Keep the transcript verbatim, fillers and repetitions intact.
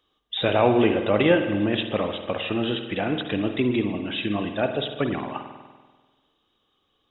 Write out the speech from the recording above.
Serà obligatòria només per a les persones aspirants que no tinguin la nacionalitat espanyola.